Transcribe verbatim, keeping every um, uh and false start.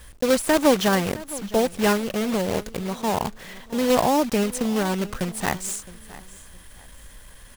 There were several giants, both young and old, in the hall, and they were all dancing round the princess.